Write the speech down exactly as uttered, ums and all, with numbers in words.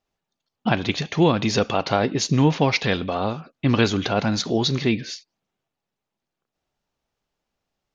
Eine Diktatur dieser Partei ist nur vorstellbar im Resultat eines großen Krieges.